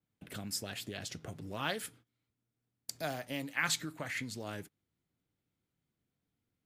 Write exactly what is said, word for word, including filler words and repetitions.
com slash the Astropub live uh, and ask your questions live.